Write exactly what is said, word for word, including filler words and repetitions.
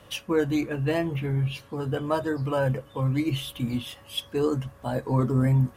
These were the avengers for the mother blood Orestes spilled by ordering